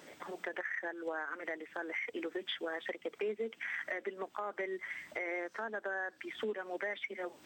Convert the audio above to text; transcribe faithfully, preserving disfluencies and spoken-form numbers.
تدخل وعمل لصالح إيلوفيتش وشركة بيزك، بالمقابل طالب بصورة مباشرة